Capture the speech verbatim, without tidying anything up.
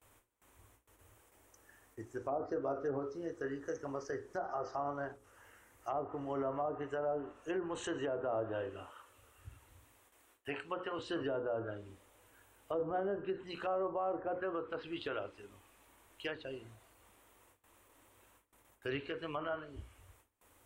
इत्तेफाक से बातें होती हैं। तरीक़त का मसला इतना आसान है, आपको उलमा की तरह इल्म उससे ज़्यादा आ जाएगा, हिकमतें उससे ज़्यादा आ जाएंगी, और मेहनत कितनी कारोबार करते हो, तस्बीह चलाते रहो, क्या चाहिए। तरीक़त मना नहीं।